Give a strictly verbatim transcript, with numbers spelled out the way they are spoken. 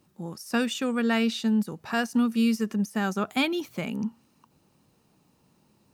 or social relations or personal views of themselves or anything